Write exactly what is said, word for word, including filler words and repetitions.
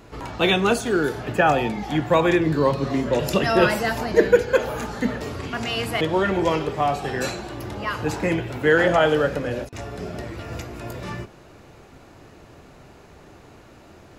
Like, unless you're Italian, you probably didn't grow up with meatballs like no, this. No, I definitely didn't. Amazing. I think we're gonna move on to the pasta here. Yeah. This came very highly recommended.